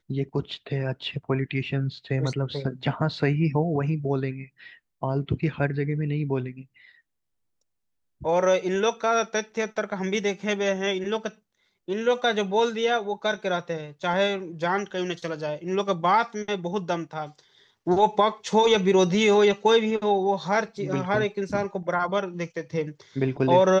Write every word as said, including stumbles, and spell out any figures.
ये कुछ थे अच्छे पॉलिटिशियंस थे, कुछ मतलब थे। स, जहाँ सही हो वहीं बोलेंगे, फालतू की हर जगह में नहीं बोलेंगे। और इन लोग का तथ्य तर्क हम भी देखे हुए हैं। इन लोग का इन लोग का जो बोल दिया वो करके रहते हैं, चाहे जान कहीं न चला जाए। इन लोग का बात में बहुत दम था। वो पक्ष हो या विरोधी हो या कोई भी हो, वो हर चीज हर बिल्कुल, एक इंसान को बराबर देखते थे। बिल्कुल। और